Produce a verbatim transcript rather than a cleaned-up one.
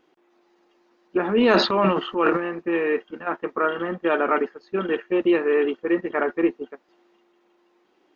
Las vías son usualmente destinadas temporalmente a la realización de ferias de diferentes características.